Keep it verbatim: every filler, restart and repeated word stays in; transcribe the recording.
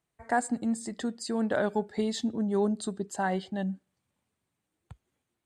Sackgasseninstitution der Europäischen Union zu bezeichnen.